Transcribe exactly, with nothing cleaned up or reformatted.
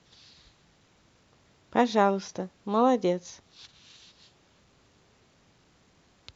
пожалуйста молодец